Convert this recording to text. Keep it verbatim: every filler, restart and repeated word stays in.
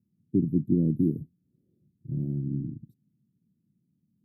bit of a good idea. Um,